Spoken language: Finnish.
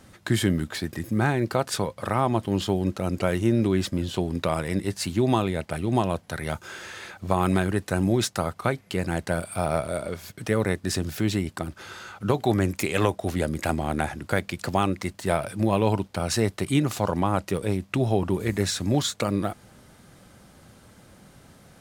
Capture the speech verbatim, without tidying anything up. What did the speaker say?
kysymykset. Mä en katso raamatun suuntaan tai hinduismin suuntaan, en etsi jumalia tai jumalattaria, vaan mä yritän muistaa kaikkia näitä ää, teoreettisen fysiikan dokumenttielokuvia, mitä mä oon nähnyt, kaikki kvantit. Ja mua lohduttaa se, että informaatio ei tuhoudu edes mustan